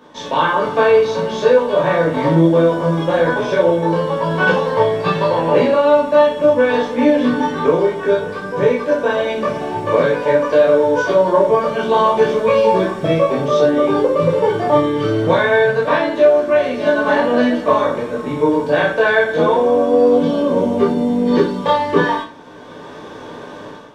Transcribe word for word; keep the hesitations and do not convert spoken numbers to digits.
Smiling face and silver hair, you were welcome there to show. He loved that bluegrass music, though he couldn't pick the thing, but he kept that old store open as long as we would pick and sing. Where the banjos ring and the mandolins bark and the people tap their toes.